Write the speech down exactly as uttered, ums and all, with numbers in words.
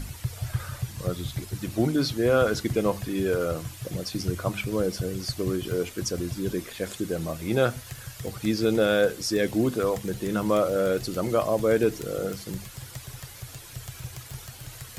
Also es gibt die Bundeswehr, es gibt ja noch die, äh, damals hießen die Kampfschwimmer, jetzt ist es glaube ich äh, spezialisierte Kräfte der Marine. Auch die sind äh, sehr gut, auch mit denen haben wir äh, zusammengearbeitet. Äh, sind